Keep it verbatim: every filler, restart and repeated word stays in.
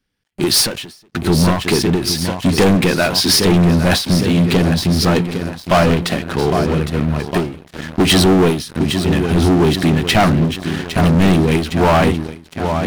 it's such a cyclical market that it's you don't get that sustained investment that you get in things like biotech or whatever it might be, which is always which is you know has always been a challenge, and in many ways why why